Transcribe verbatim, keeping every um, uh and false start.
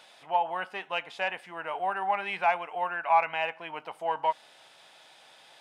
It's well worth it. Like I said, if you were to order one of these, I would order it automatically with the four bar.